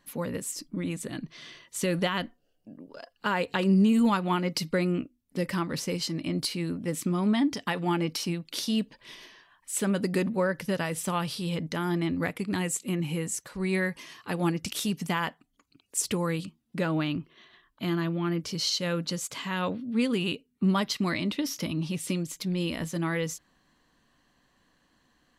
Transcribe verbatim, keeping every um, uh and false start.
for this reason. So that I, I knew I wanted to bring the conversation into this moment. I wanted to keep some of the good work that I saw he had done and recognized in his career. I wanted to keep that story going. And I wanted to show just how really much more interesting he seems to me as an artist.